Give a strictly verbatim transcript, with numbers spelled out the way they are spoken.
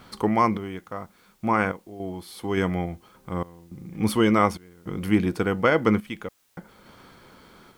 з командою, яка має у своєму, у своїй назві дві літери Б, Бенфіка.